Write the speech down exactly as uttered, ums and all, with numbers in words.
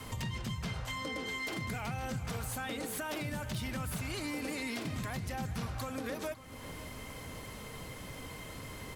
गाल तो साई साई राखी रसीली काय जादू कलु रे